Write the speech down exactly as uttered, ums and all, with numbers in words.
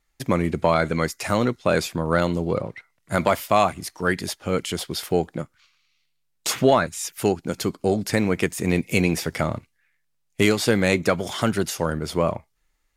money to buy the most talented players from around the world. And by far, his greatest purchase was Faulkner. Twice, Faulkner took all ten wickets in an innings for Khan. He also made double hundreds for him as well.